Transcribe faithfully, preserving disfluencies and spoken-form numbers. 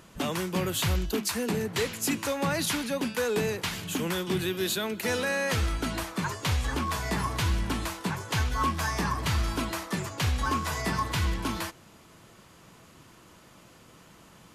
আমি বড় শান্ত ছেলে, দেখছি তোমায় সুযোগ পেলে, শুনে বুঝি বিষম খেলে।